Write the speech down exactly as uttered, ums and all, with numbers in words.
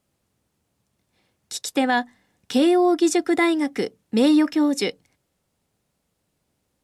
聞き手は慶應義塾大学名誉教授